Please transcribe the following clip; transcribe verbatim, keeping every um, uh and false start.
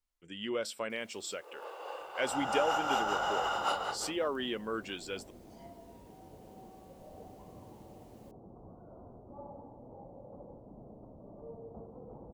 of the U S financial sector. As we delve into the report, C R E emerges as the